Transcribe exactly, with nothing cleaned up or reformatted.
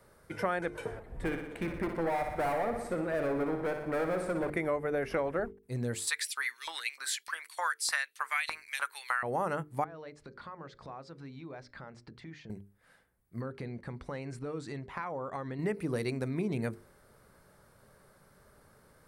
Trying to to keep people off balance and, and a little bit nervous and looking over their shoulder. In their six three ruling, the Supreme Court said providing medical marijuana violates the Commerce Clause of the U S Constitution. Merkin complains those in power are manipulating the meaning of